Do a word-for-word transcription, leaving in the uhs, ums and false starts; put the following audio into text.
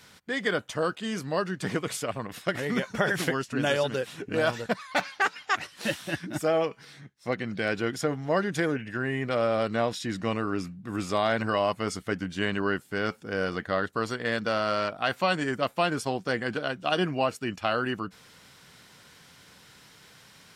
Naked of turkeys, Marjorie Taylor. I don't know. Fucking get perfect. Worst Nailed it. Nailed yeah. it. So, fucking dad joke. So, Marjorie Taylor Greene uh, announced she's going to res- resign her office effective January fifth as a congressperson. And uh, I find the, I find this whole thing. I, I, I didn't watch the entirety of her.